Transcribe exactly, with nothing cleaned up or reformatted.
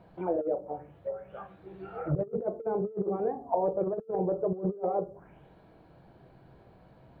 आपको जल्दी से आपके नाम से दुकान है और सरवरी मोहब्बत का बोर्ड भी लगा